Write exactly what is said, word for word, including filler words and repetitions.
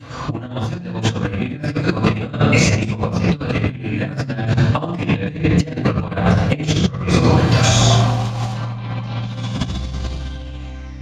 una moción de voto sobre el gráfico contenido ese mismo concepto de debilidad nacional, aunque la ley ya incorpora en sus propios documentos.